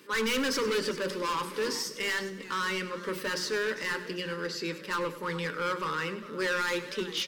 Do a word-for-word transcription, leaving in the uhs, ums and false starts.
My name is Elizabeth Loftus, and I am a professor at the University of California, Irvine, where I teach